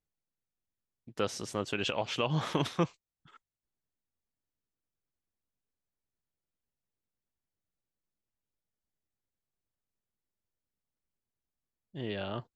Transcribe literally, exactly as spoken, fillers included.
Das ist natürlich auch schlau. Ja.